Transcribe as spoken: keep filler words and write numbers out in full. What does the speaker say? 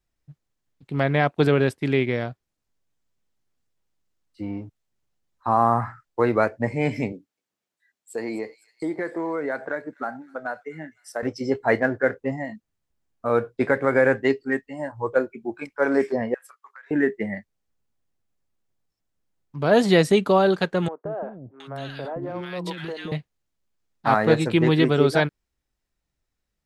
कि मैंने आपको जबरदस्ती ले गया। जी हाँ, कोई बात नहीं। सही है। ठीक है, तो यात्रा की प्लानिंग बनाते हैं, सारी चीजें फाइनल करते हैं, और टिकट वगैरह देख लेते हैं, होटल की बुकिंग कर लेते हैं, यह सब तो कर ही लेते हैं। बस जैसे ही कॉल खत्म होता है मैं चला जाऊंगा बुक करने। हाँ, आपका यह सब क्योंकि देख मुझे लीजिएगा। भरोसा